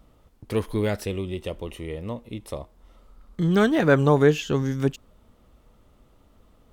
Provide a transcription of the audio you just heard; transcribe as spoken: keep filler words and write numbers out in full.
trošku viacej ľudí ťa počuje. No i co? No neviem, no vieš, veď